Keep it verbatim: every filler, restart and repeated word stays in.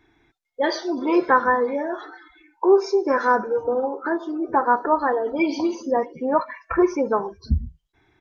L'Assemblée est par ailleurs considérablement rajeunie par rapport à la législature précédente.